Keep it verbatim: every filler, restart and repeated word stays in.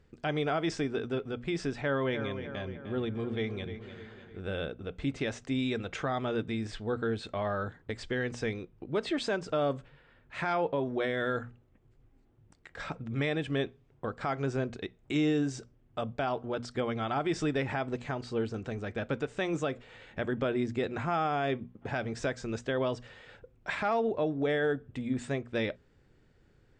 I mean, obviously the, the, the piece is harrowing and, and really moving, and the the P T S D and the trauma that these workers are experiencing. What's your sense of how aware co- management or Cognizant is about what's going on? Obviously, they have the counselors and things like that, but the things like everybody's getting high, having sex in the stairwells, how aware do you think they